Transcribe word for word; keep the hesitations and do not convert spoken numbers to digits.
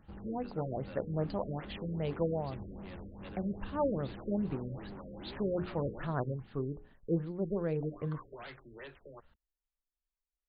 Likewise, that mental action may go on. And the power of envy, stored for a time in food, is liberated in the